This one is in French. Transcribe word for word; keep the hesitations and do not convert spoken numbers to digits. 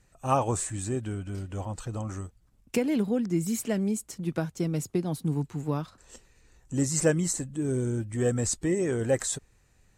a refusé de, de, de rentrer dans le jeu. Quel est le rôle des islamistes du parti M S P dans ce nouveau pouvoir ? Les islamistes de, du M S P, euh, l'ex